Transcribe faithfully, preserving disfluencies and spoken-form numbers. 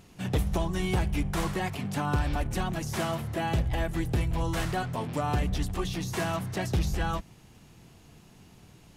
If only I could go back in time, I'd tell myself that everything will end up alright. Just push yourself, test yourself.